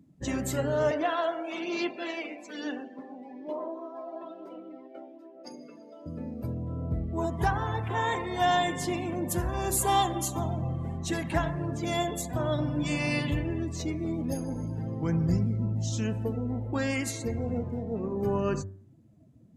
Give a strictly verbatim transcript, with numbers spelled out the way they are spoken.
就这样一辈子不忘。我打开爱情这扇窗，却看见长夜日凄凉。问你是否会舍得我？